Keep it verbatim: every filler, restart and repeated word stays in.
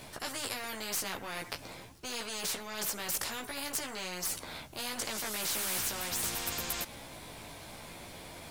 of the Aero News Network, the aviation world's most comprehensive news and information resource.